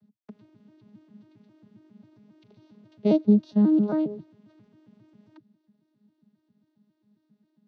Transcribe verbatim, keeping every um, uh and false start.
Пятница онлайн.